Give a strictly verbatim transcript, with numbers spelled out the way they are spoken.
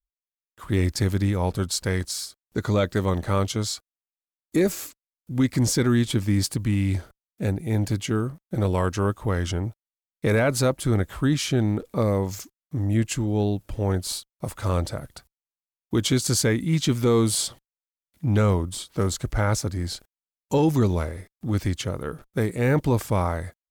creativity, altered states, the collective unconscious. If we consider each of these to be an integer in a larger equation, it adds up to an accretion of mutual points of contact, which is to say each of those nodes, those capacities, overlay with each other. They amplify